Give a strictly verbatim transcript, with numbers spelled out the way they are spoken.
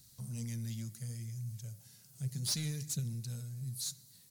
happening in the U K, and uh, I can see it, and uh, it's